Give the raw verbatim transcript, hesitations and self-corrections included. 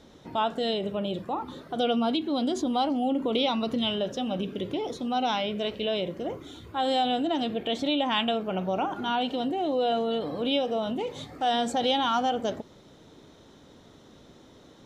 பார்த்து இது பண்ணியிருக்கோம். அதோட மதிப்பு வந்து சுமார் மூணு கோடி ஐம்பத்தி நாலு லட்சம் மதிப்பு இருக்குது. சுமார் ஐந்தரை கிலோ இருக்குது. அதில் வந்து நாங்கள் இப்போ ட்ரெஷரியில் ஹேண்ட் ஓவர் பண்ண போகிறோம். நாளைக்கு வந்து உரியவங்க வந்து சரியான ஆதாரத்தை